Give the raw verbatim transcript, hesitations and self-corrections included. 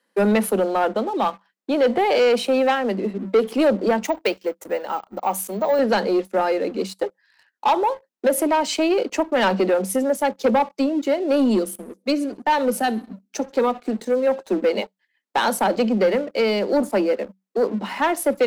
dönme fırınlardan ama yine de e, şeyi vermedi. Bekliyor, yani çok bekletti beni aslında. O yüzden Airfryer'a geçtim. Ama mesela şeyi çok merak ediyorum. Siz mesela kebap deyince ne yiyorsunuz? Biz, ben mesela çok kebap kültürüm yoktur benim. Ben sadece giderim e, Urfa yerim. Her sefer